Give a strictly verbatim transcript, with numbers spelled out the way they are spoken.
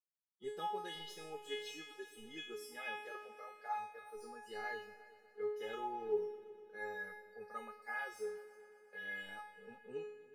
Então, quando a gente tem um objetivo definido, assim, ah, eu quero comprar um carro, eu quero fazer uma viagem, eu quero é, comprar uma casa, é, um, um